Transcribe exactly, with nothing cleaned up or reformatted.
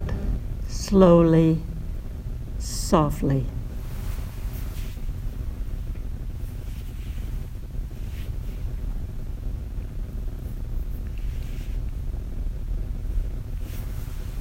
slowly, softly.